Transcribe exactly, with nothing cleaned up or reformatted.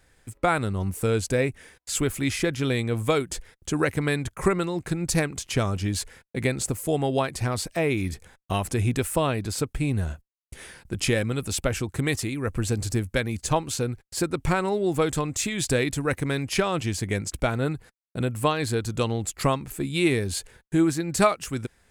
Bannon on Thursday, swiftly scheduling a vote to recommend criminal contempt charges against the former White House aide after he defied a subpoena. The chairman of the special committee, Representative Benny Thompson, said the panel will vote on Tuesday to recommend charges against Bannon, an advisor to Donald Trump for years, who was in touch with the